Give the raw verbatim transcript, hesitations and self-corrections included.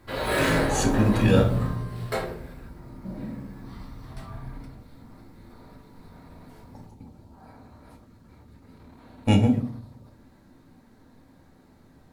Sıkıntı ya. Hı hı.